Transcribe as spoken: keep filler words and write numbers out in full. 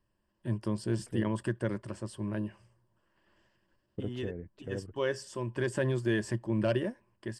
Entonces, Ok, digamos que te retrasas un año. pero Y, y chévere, chévere. después son tres años de secundaria, que es